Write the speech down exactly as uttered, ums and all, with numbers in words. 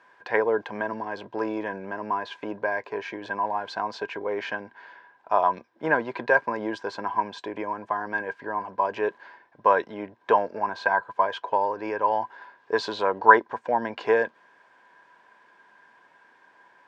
tailored to minimize bleed and minimize feedback issues in a live sound situation. Um, you know, you could definitely use this in a home studio environment if you're on a budget, but you don't want to sacrifice quality at all. This is a great performing kit.